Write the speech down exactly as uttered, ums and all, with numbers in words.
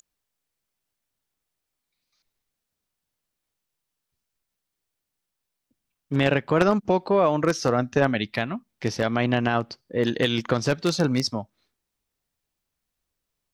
Me recuerda un poco a un restaurante americano que se llama In and Out. El, el concepto es el mismo.